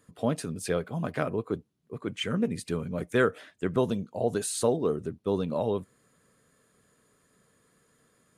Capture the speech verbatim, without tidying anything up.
point to them and say like, oh my God, look what look what Germany's doing. Like they're they're building all this solar, they're building all of